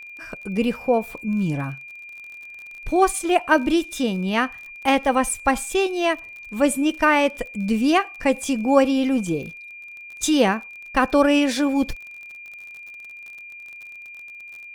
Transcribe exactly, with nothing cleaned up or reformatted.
грехов мира. После обретения этого спасения возникает две категории людей. Те, которые живут